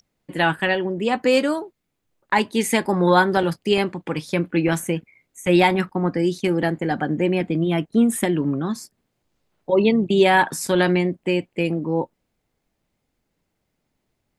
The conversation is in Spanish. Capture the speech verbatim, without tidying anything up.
trabajar algún día, pero hay que irse acomodando a los tiempos. Por ejemplo, yo hace seis años, como te dije, durante la pandemia tenía quince alumnos. Hoy en día solamente tengo